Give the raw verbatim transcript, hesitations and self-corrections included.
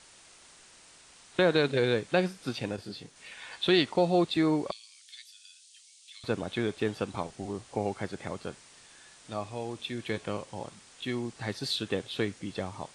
对对对对，那个是之前的事情，所以过后就呃调整嘛，就是健身跑步过后开始调整，然后就觉得哦，就还是十点睡比较好。